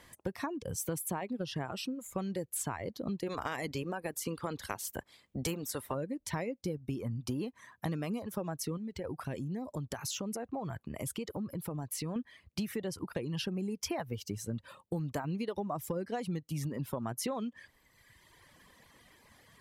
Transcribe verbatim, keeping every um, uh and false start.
bekannt ist. Das zeigen Recherchen von der Zeit und dem A R D-Magazin Kontraste. Demzufolge teilt der B N D eine Menge Informationen mit der Ukraine und das schon seit Monaten. Es geht um Informationen, die für das ukrainische Militär wichtig sind, um dann wiederum erfolgreich mit diesen Informationen